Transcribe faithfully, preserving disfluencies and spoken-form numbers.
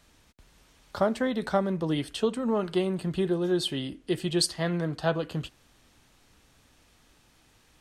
Contrary to common belief, children won't gain computer literacy if you just hand them tablet computers.